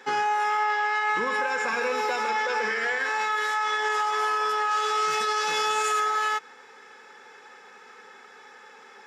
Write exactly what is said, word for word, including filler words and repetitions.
दूसरा सायरन का मतलब है